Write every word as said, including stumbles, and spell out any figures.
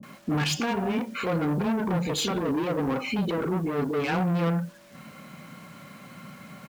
Más tarde fue nombrado confesor de Diego Morcillo Rubio de Auñón.